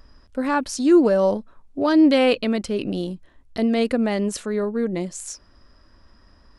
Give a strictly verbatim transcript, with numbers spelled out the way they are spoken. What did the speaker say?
Perhaps you will one day imitate me and make amends for your rudeness.